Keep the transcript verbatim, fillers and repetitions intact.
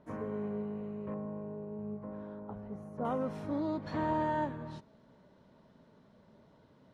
of his sorrowful past.